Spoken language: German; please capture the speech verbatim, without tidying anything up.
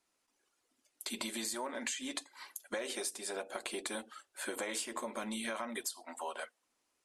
Die Division entschied, welches dieser Pakete für welche Kompanie herangezogen wurde.